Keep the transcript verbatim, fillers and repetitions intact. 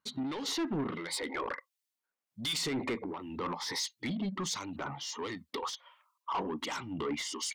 No se burle, señor. Dicen que cuando los espíritus andan sueltos, aullando y suspirando,